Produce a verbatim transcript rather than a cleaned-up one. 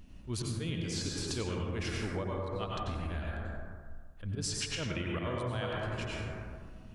Was it vain to sit still and wish for what was not to be had? And this extremity roused my apprehension.